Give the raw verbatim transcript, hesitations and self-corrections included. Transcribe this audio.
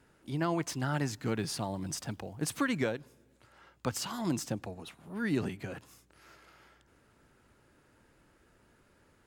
you know, it's not as good as Solomon's temple. It's pretty good, but Solomon's temple was really good.